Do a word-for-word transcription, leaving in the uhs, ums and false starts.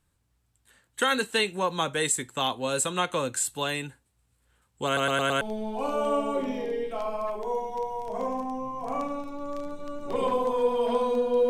Trying to think what my basic thought was. I'm not going to explain what I... I